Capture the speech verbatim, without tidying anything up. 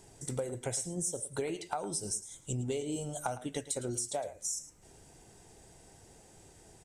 by the presence of great houses in varying architectural styles.